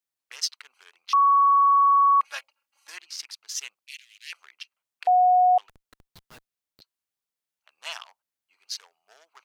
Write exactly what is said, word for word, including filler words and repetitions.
best converting in fact, thirty-six percent better on average. And now, you can sell more with